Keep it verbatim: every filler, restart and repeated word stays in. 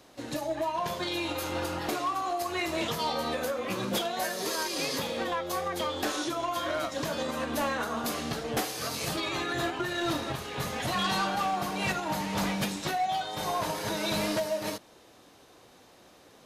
Don't want me, don't leave me home, girl. Sure, you're loving me now. I'm feeling blue, down on you. It's just one thing that